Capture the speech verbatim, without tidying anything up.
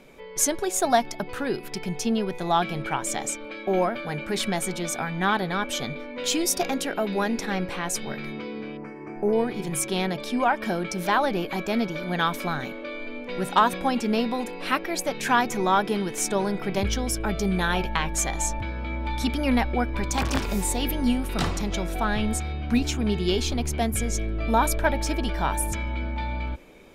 Simply select Approve to continue with the login process, or when push messages are not an option, choose to enter a one-time password, or even scan a Q R code to validate identity when offline. With AuthPoint enabled, hackers that try to log in with stolen credentials are denied access, keeping your network protected and saving you from potential fines, breach remediation expenses, lost productivity costs,